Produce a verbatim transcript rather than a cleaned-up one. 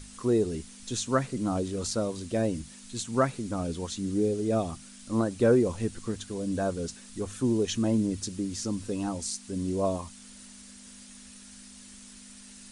clearly. Just recognise yourselves again. Just recognise what you really are, and let go your hypocritical endeavours, your foolish mania to be something else than you are.